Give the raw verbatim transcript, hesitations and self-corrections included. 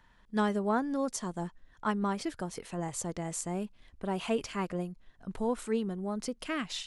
Neither one nor t'other. I might have got it for less, I dare say, but I hate haggling, and poor Freeman wanted cash.